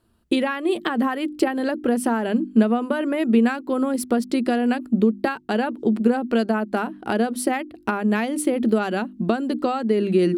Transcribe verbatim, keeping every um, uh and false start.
ईरानी आधारित चैनलक प्रसारण नवम्बर मे बिना कोनो स्पष्टीकरणक दूटा अरब उपग्रह प्रदाता अरबसैट आ नाइलसैट द्वारा बन्द कऽ देल गेल।